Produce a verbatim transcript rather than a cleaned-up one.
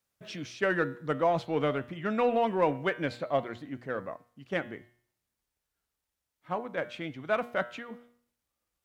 you share your, the gospel with other people, you're no longer a witness to others that you care about. You can't be. How would that change you? Would that affect you?